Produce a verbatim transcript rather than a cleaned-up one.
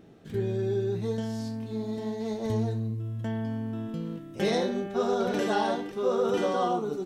through his skin. Input, output, all of the